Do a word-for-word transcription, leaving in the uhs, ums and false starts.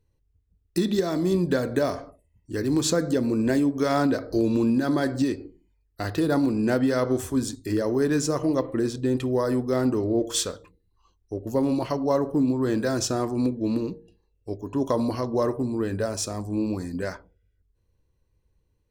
Idi Amin Dada yali musajja munnayuganda omunnamagye ate era munnabyabufuzi eyaweerezaako nga pulezidenti wa Uganda owookusatu okuva mu mwaka gwa lukumi mu lwenda nsanvu mu gumu okutuuka mu mwaka gwa lukumi mu lwenda nsanvu mu mwenda.